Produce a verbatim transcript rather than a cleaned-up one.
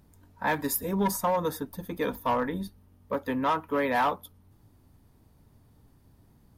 I have disabled some of the certificate authorities, but they're not grayed out.